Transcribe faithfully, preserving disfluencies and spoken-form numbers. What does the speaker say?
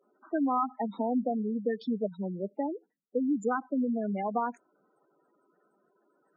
them off at home, then leave their keys at home with them, or you drop them in their mailbox